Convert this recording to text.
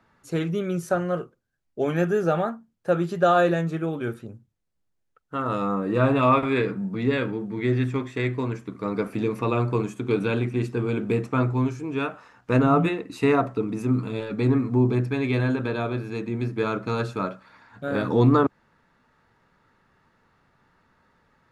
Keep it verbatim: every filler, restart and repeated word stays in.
Sevdiğim insanlar oynadığı zaman tabii ki daha eğlenceli oluyor film. Ha, yani abi bu ye bu, bu gece çok şey konuştuk kanka, film falan konuştuk, özellikle işte böyle Batman konuşunca ben Hı hı. abi şey yaptım, bizim e, benim bu Batman'i genelde beraber izlediğimiz bir arkadaş var. E, Evet. onunla